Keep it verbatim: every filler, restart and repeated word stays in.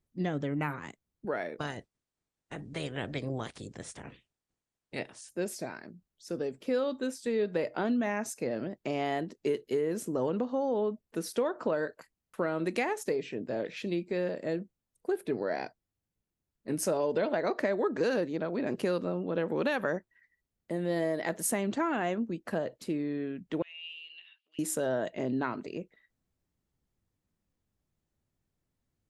no, they're not. Right. But they ended up being lucky this time. Yes, this time. So they've killed this dude. They unmask him. And it is, lo and behold, the store clerk from the gas station that Shanika and Clifton were at. And so they're like, okay, we're good. You know, we done killed them, whatever, whatever. And then at the same time, we cut to Dwayne, Lisa, and Nnamdi.